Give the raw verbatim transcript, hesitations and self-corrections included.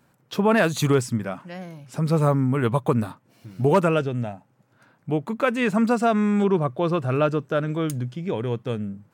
초반에 아주 지루했습니다. 네. 삼 사 삼을 왜 바꿨나? 음. 뭐가 달라졌나? 뭐 끝까지 삼 사 삼으로 바꿔서 달라졌다는 걸 느끼기 어려웠던